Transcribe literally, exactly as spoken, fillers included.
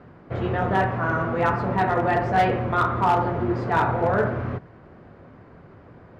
gmail dot com. We also have our website, vermont paws and boots dot org.